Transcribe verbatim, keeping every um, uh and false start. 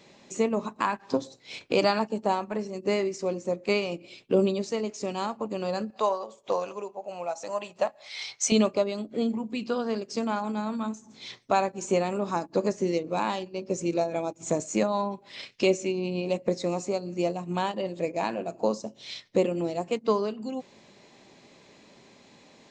los actos eran las que estaban presentes, de visualizar que los niños seleccionados, porque no eran todos, todo el grupo como lo hacen ahorita, sino que había un grupito seleccionado nada más para que hicieran los actos, que si del baile, que si la dramatización, que si la expresión hacia el Día de las Madres, el regalo, la cosa, pero no era que todo el grupo